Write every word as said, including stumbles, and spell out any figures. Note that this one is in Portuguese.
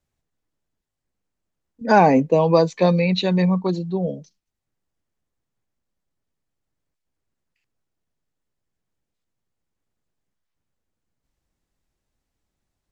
Ah, então basicamente é a mesma coisa do um.